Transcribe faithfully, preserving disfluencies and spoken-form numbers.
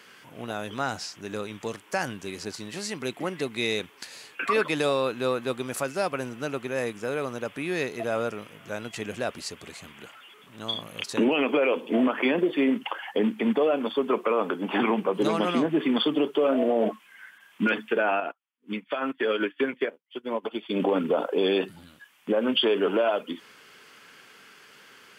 una vez más, de lo importante que es el cine. Yo siempre cuento que creo que lo, lo, lo que me faltaba para entender lo que era la dictadura cuando era pibe era ver La Noche de los Lápices, por ejemplo. ¿No? O sea, bueno, claro, imagínate si en, en todas nosotros, perdón que te interrumpa, pero no, imagínate no, no. si nosotros toda no, nuestra infancia, adolescencia, yo tengo casi cincuenta, eh, La Noche de los Lápices,